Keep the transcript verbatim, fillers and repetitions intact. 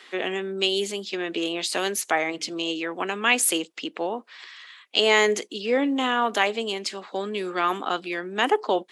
You're an amazing human being. You're so inspiring to me. You're one of my safe people. And you're now diving into a whole new realm of your medical